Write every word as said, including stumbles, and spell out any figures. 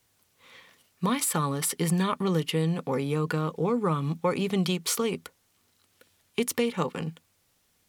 My solace is not religion or yoga or rum or even deep sleep. It's Beethoven.